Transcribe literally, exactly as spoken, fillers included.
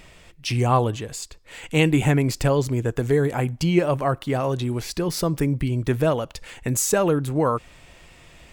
geologist. Andy Hemmings tells me that the very idea of archaeology was still something being developed, and Sellard's work